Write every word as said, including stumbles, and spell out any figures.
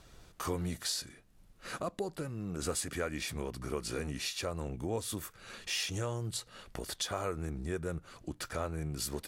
komiksy. A potem zasypialiśmy odgrodzeni ścianą głosów, śniąc pod czarnym niebem utkanym złotymi